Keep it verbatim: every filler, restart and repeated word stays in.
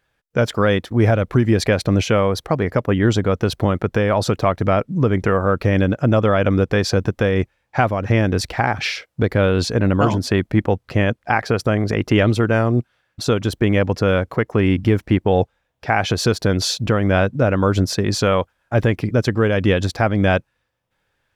That's great. We had a previous guest on the show, it's probably a couple of years ago at this point, but they also talked about living through a hurricane. And another item that they said that they have on hand is cash, because in an emergency, oh. people can't access things. A T Ms are down. So just being able to quickly give people cash assistance during that that emergency. So I think that's a great idea, just having that